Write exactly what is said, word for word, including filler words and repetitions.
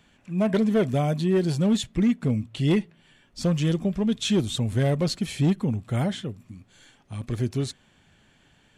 Na grande verdade, eles não explicam que são dinheiro comprometido, são verbas que ficam no caixa, a prefeitura